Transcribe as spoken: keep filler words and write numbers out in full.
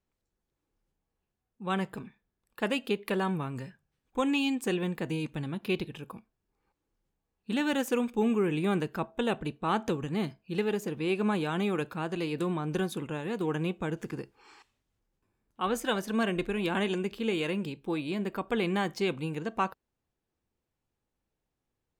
வணக்கம். கதை கேட்கலாம் வாங்க. பொன்னியின் செல்வன் கதையை இப்போ நம்ம கேட்டுக்கிட்டு இருக்கோம். இளவரசரும் பூங்குழலியும் அந்த கப்பலை அப்படி பார்த்த உடனே இளவரசர் வேகமாக யானையோட காதில் ஏதோ மந்திரம் சொல்கிறாரு. அது உடனே படுத்துக்குது. அவசர அவசரமாக ரெண்டு பேரும் யானையிலேருந்து கீழே இறங்கி போய் அந்த கப்பல் என்ன ஆச்சு அப்படிங்கிறத பார்க்க